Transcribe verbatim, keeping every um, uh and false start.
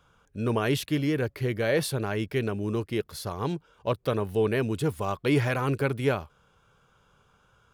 نمائش کے لیے رکھے گئے صناعی کے نمونوں کی اقسام اور تنوع نے مجھے واقعی حیران کر دیا۔